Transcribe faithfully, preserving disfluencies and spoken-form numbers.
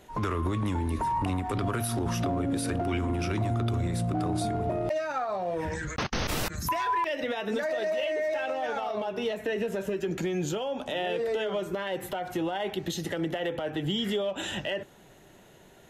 Дорогой дневник, мне не подобрать слов, чтобы описать боль и унижение, которые я испытал сегодня. Всем привет, ребята! Ну что, день второй в Алматы. Я встретился с этим кринжом. Э, кто его знает, ставьте лайки, пишите комментарии под видео. Это...